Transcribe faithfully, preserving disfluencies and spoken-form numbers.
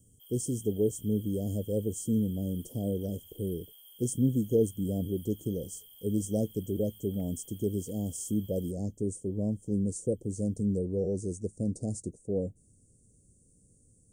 This is the worst movie I have ever seen in my entire life, period. This movie goes beyond ridiculous. It is like the director wants to get his ass sued by the actors for wrongfully misrepresenting their roles as the Fantastic Four.